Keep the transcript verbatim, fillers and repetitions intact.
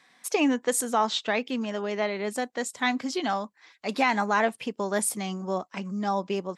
Interesting that this is all striking me the way that it is at this time, 'cause, you know, again, a lot of people listening will, I know, be able